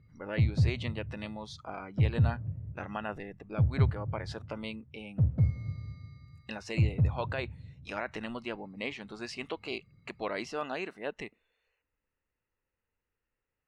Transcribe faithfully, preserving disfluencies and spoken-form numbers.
¿verdad? U S Agent. Ya tenemos a Yelena, la hermana de, de Black Widow, que va a aparecer también en, en la serie de, de Hawkeye. Y ahora tenemos The Abomination. Entonces siento que, que por ahí se van a ir, fíjate.